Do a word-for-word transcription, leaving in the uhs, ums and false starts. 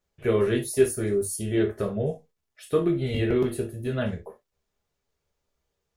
приложить все свои усилия к тому, чтобы генерировать эту динамику.